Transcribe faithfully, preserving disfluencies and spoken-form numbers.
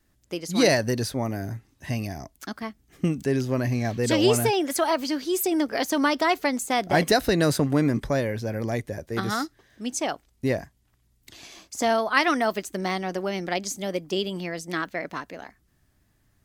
They just want yeah, they just want to hang out. Okay. They just want to hang out. They so don't want to. So he's saying so. Every, so he's saying the. So my guy friend said that. I definitely know some women players that are like that. They uh-huh. just. Me too. Yeah. So I don't know if it's the men or the women, but I just know that dating here is not very popular.